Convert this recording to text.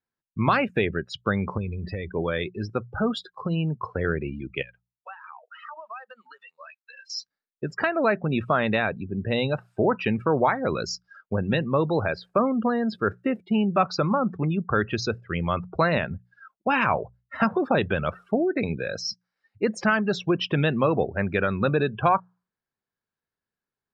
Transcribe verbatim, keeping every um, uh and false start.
My favorite spring cleaning takeaway is the post-clean clarity you get. Wow, how have I been living like this? It's kind of like when you find out you've been paying a fortune for wireless, when Mint Mobile has phone plans for fifteen bucks a month when you purchase a three-month plan. Wow, how have I been affording this? It's time to switch to Mint Mobile and get unlimited talk